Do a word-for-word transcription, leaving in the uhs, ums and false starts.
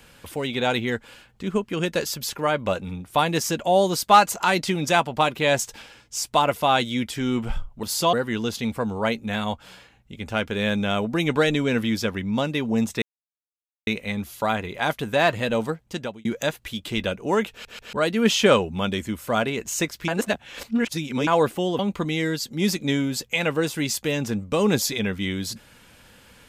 Before you get out of here, do hope you'll hit that subscribe button. Find us at all the spots: iTunes, Apple Podcast, Spotify, YouTube, wherever you're listening from right now. You can type it in. Uh, we'll bring you brand new interviews every Monday, Wednesday, and Friday. After that, head over to W F P K dot org, where I do a show Monday through Friday at six p.m. An hour full of song premieres, music news, anniversary spins, and bonus interviews.